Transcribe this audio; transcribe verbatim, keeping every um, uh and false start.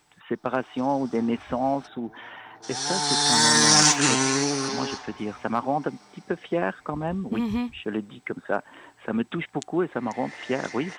séparation ou des naissances. Ou... Et ça, c'est quand même, comment je peux dire, ça me rend un petit peu fière quand même. Oui, mm-hmm. je le dis comme ça. Ça me touche beaucoup et ça me rend fière, oui.